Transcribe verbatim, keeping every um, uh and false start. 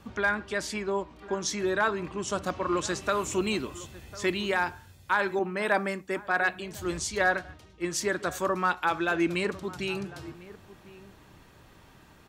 Un plan que ha sido considerado incluso hasta por los Estados Unidos. Sería algo meramente para influenciar en cierta forma a Vladimir Putin